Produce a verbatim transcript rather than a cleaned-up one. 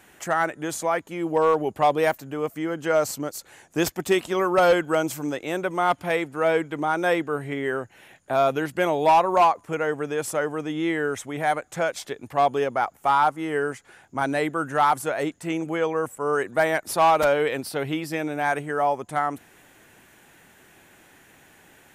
trying it just like you were. We'll probably have to do a few adjustments. This particular road runs from the end of my paved road to my neighbor here. Uh, there's been a lot of rock put over this over the years. We haven't touched it in probably about five years. My neighbor drives an eighteen wheeler for Advance Auto, and so he's in and out of here all the time.